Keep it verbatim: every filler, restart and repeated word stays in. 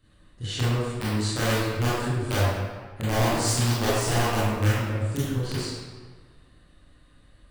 The shelf was started to melt through the fat, and all the steam that sat on the ground of food horses.